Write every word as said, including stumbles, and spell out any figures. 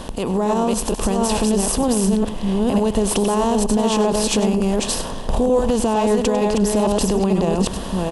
It roused the prince from his swoon, and with his last measure of strength, poor Desire dragged himself to the window.